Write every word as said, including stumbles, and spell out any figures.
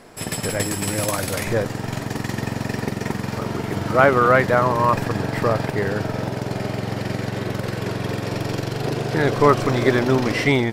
that I didn't realize I hit. But we can drive her right down off from the truck here. And of course, when you get a new machine,